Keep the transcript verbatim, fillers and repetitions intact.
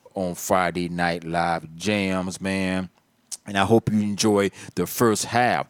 on Friday Night Live Jams, man. And I hope you enjoy the first half